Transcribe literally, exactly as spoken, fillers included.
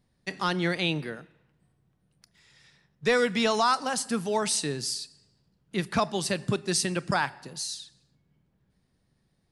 on your anger. There would be a lot less divorces if couples had put this into practice.